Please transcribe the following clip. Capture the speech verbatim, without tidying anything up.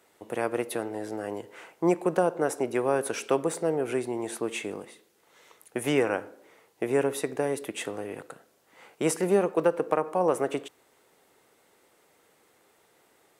приобретенные знания никуда от нас не деваются, что бы с нами в жизни ни случилось. Вера. Вера всегда есть у человека. Если вера куда-то пропала, значит,